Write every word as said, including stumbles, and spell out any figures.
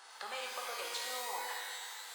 止めることで中央が